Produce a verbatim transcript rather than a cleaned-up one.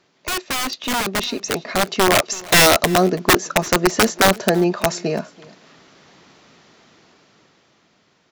Air France gym memberships and car tune-ups are among the goods or services now turning costlier